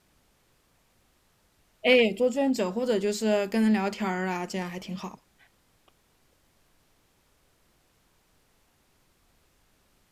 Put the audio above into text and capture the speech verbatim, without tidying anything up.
哎，做志愿者或者就是跟人聊天儿啊，这样还挺好。